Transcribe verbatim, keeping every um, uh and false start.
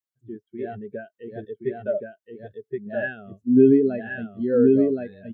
after a tweet, yeah. and it got it, yeah, it, it picked up. It, yeah. it picked yeah. now. It's literally like now. a year literally ago. Like man. a